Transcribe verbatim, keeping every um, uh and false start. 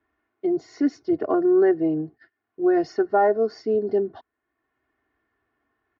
insisted on living where survival seemed impossible.